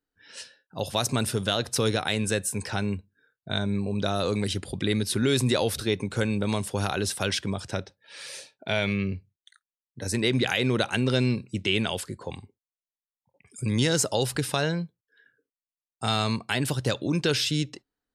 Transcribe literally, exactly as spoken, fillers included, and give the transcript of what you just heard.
auch was man für Werkzeuge einsetzen kann, ähm, um da irgendwelche Probleme zu lösen, die auftreten können, wenn man vorher alles falsch gemacht hat. Ähm, da sind eben die einen oder anderen Ideen aufgekommen. Und mir ist aufgefallen, ähm, einfach der Unterschied